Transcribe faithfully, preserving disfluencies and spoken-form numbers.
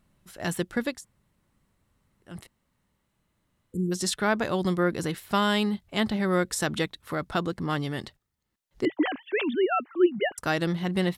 as the perfect and was described by Oldenburg as a fine, anti-heroic subject for a public monument. This now strangely obsolete desk item had been a